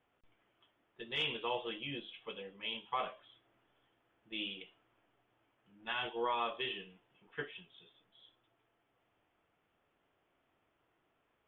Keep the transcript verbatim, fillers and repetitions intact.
The name is also used for their main products, the NagraVision encryption systems.